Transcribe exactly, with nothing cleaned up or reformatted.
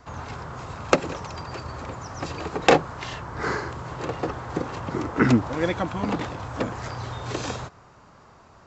Are we gonna come home?